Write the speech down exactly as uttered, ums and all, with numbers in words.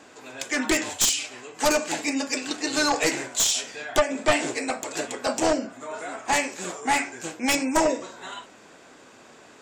Fucking bitch. What a fucking looking looking little itch. Bang bang in the the boom. Hang, bang, ming, moon.